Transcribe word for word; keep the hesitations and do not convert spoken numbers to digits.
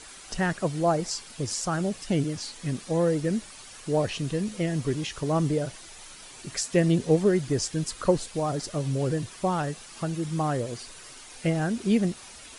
Attack of lice was simultaneous in Oregon, Washington, and British Columbia, extending over a distance coastwise of more than five hundred miles, and even